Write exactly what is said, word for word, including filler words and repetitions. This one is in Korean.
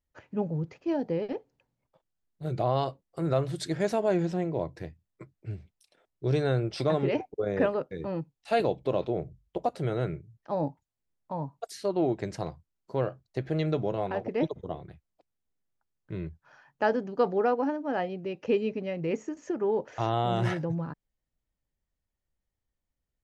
이런 거 어떻게 해야 돼? 아니, 나, 아니, 난 솔직히 회사 바이 회사인 것 같아. 우리는 주간 아, 그래? 업무에 그런 거, 응, 차이가 없더라도 똑같으면은 어, 어. 똑같이 써도 괜찮아. 그걸 대표님도 뭐라 안 아, 하고 그래? 누구도 뭐라 안 해. 음. 나도 누가 뭐라고 하는 건 아닌데 괜히 그냥 내 스스로 아, 오늘 너무